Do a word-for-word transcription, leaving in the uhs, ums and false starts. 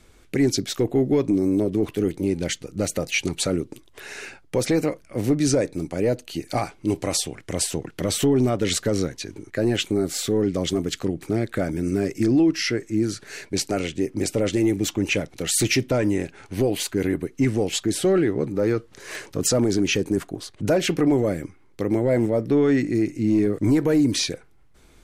В принципе, сколько угодно, но двух-трех дней достаточно абсолютно. После этого в обязательном порядке... А, ну про соль, про соль. Про соль надо же сказать. Конечно, соль должна быть крупная, каменная и лучше из месторождения, месторождения Баскунчак. Потому что сочетание волжской рыбы и волжской соли вот дает тот самый замечательный вкус. Дальше промываем. Промываем водой и, и не боимся